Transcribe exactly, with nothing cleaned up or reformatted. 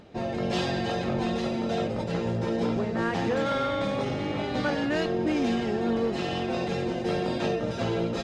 When I come, I look for you.